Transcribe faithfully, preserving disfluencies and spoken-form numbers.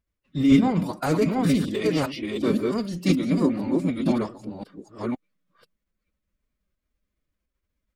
Les membres avec privilège peuvent inviter de nouveaux membres dans leur groupe pour